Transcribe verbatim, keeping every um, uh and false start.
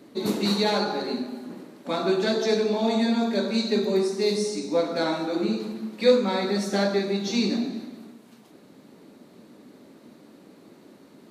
tutti gli alberi. Quando già germogliano, capite voi stessi, guardandoli, che ormai l'estate è vicina.